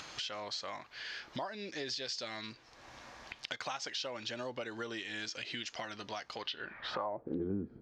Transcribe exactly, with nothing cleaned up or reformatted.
show. So Martin is just um a classic show in general, but it really is a huge part of the black culture. So it is.